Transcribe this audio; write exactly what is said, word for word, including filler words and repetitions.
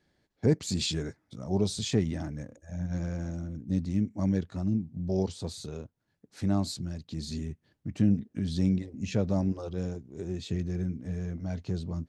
Hepsi iş yeri. Orası şey yani eee, ne diyeyim, Amerika'nın borsası, finans merkezi, bütün zengin iş adamları, eee, şeylerin, eee, merkez bank